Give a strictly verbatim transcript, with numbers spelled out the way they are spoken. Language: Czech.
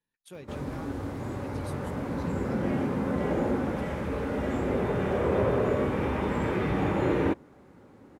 co je čeká.